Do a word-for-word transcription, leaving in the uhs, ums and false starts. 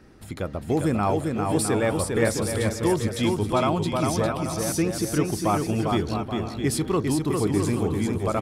Da Bovenal, Bovenal, você leva você peças leva de todo tipo, tipo para onde quiser, quiser sem se preocupar com o peso. Esse produto foi desenvolvido para